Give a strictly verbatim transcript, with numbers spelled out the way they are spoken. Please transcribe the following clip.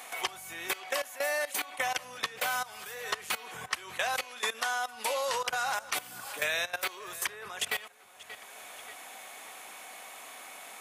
Você eu desejo, quero lhe dar um beijo, eu quero lhe namorar, quero ser mais quem